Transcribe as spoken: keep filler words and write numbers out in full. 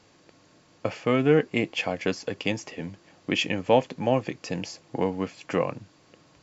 a further eight charges against him which involved more victims were withdrawn